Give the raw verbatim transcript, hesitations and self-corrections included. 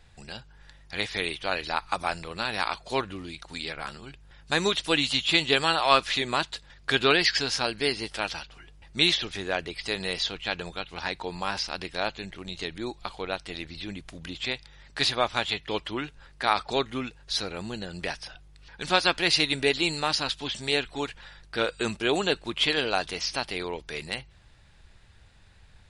Una, referitoare la abandonarea acordului cu Iranul, mai mulți politicieni germani au afirmat că doresc să salveze tratatul. Ministrul federal de externe social-democratul Heiko Maas a declarat într-un interviu acordat televiziunii publice că se va face totul ca acordul să rămână în viață. În fața presei din Berlin, Maas a spus miercuri că împreună cu celelalte state europene